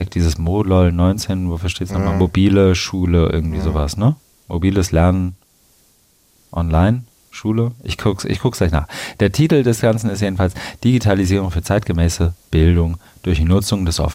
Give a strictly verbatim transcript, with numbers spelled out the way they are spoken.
Dieses MoLol neunzehn, wofür steht es nochmal? Ja. Mobile Schule, irgendwie ja. sowas, ne? Mobiles Lernen online, Schule. Ich guck's, ich guck's gleich nach. Der Titel des Ganzen ist jedenfalls Digitalisierung für zeitgemäße Bildung durch die Nutzung des offenen